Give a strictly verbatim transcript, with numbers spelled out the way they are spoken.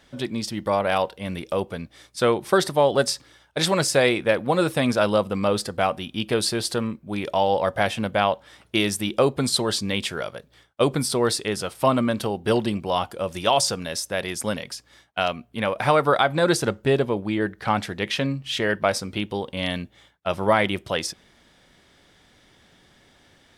subject needs to be brought out in the open. So first of all, let's I just want to say that one of the things I love the most about the ecosystem we all are passionate about is the open source nature of it. Open source is a fundamental building block of the awesomeness that is Linux. Um, you know, however, I've noticed a bit of a weird contradiction shared by some people in a variety of places.